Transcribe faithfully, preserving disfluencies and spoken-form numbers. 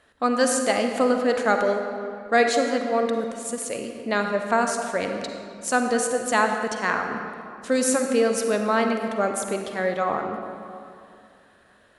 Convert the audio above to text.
On this day, full of her trouble, Rachel had wandered with Sissy, now her fast friend, some distance out of the town, through some fields where mining had once been carried on.